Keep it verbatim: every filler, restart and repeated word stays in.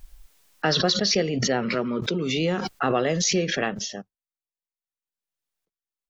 Es va especialitzar en reumatologia a València i França.